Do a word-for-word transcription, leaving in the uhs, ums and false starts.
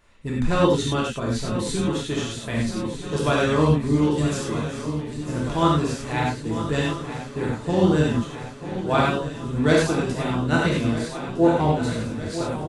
impelled as much by some superstitious fancy as by their own brutal instinct, and upon this task they bent their whole energy, while in the rest of the town nothing else, or almost nothing else,